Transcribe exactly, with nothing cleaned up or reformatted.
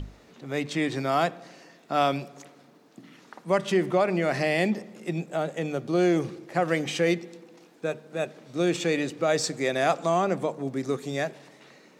to meet you tonight. Um, what you've got in your hand, in uh, in the blue covering sheet, that, that blue sheet is basically an outline of what we'll be looking at.